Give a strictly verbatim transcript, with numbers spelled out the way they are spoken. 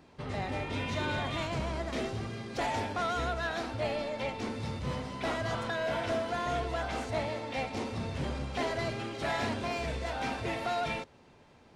Better use your head, check for a lady. Better turn around what's said. Better use your head before you